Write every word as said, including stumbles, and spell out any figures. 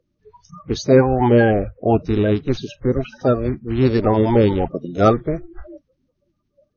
Πιστεύουμε ότι η λαϊκή Συσπήρωση θα βγει δυναμωμένη από την κάλπη